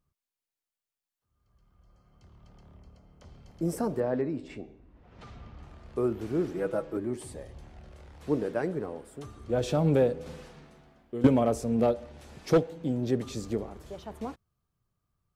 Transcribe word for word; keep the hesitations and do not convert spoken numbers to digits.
İnsan değerleri için öldürür ya da ölürse bu neden günah olsun? Yaşam ve ölüm arasında çok ince bir çizgi vardır. Yaşatmak